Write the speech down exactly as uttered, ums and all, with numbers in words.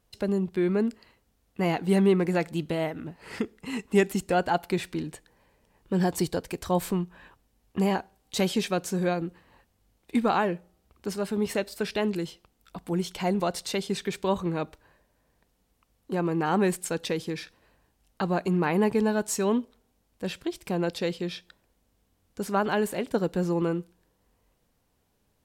bei den Böhmen, naja, wir haben immer gesagt, die Bam, die hat sich dort abgespielt. Man hat sich dort getroffen. Naja, Tschechisch war zu hören. Überall. Das war für mich selbstverständlich, obwohl ich kein Wort Tschechisch gesprochen habe. Ja, mein Name ist zwar Tschechisch, aber in meiner Generation, da spricht keiner Tschechisch. Das waren alles ältere Personen.